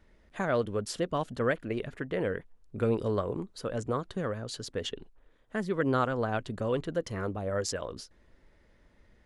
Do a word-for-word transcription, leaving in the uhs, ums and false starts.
Harold would slip off directly after dinner, going alone so as not to arouse suspicion, as we were not allowed to go into the town by ourselves.